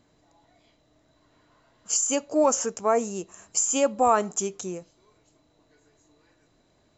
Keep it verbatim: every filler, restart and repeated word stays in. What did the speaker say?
все косы твои все бантики